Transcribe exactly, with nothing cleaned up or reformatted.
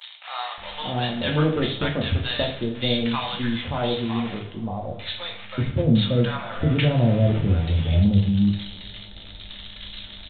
Um, a little bit different perspective than the college or university model. Explain, buddy. Slow down my right here.